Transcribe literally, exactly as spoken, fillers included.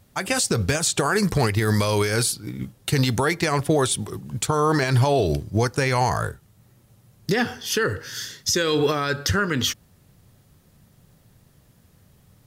I guess the best starting point here, Mo, is can you break down for us term and whole, what they are? Yeah, sure. So uh, term insurance.